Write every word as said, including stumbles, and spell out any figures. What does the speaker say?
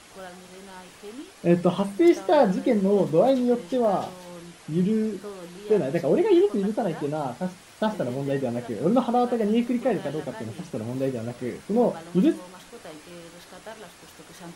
ご覧に入れない手にえっと発生した事件の度合いによっては許せない。だから俺が許す許さないっていうのは確したら問題ではなく、俺の腹渡が煮えくり返るかどうかっていうのは確したら問題ではなく、その許す